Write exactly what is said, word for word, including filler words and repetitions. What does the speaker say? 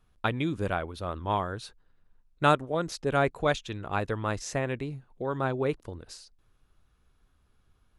I knew that I was on Mars. Not once did I question either my sanity or my wakefulness.